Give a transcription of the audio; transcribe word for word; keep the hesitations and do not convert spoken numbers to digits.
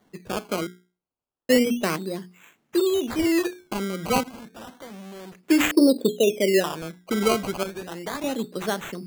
in Italia. Quindi hanno già preparato moltissimo tutto italiano, quindi oggi vogliono andare a riposarsi un